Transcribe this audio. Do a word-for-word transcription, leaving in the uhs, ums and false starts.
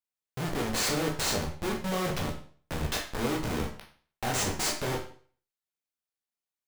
You can select some big monkey and label it as its own.